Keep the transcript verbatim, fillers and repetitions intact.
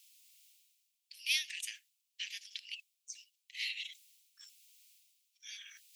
동해안 가자. 바다도 동해.